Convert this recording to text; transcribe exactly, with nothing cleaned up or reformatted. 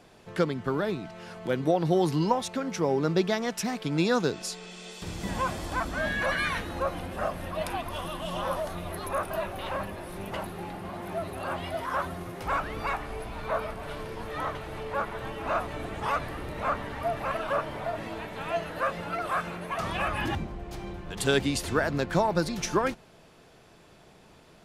coming parade when one horse lost control and began attacking the others. The turkeys threatened the cop as he tried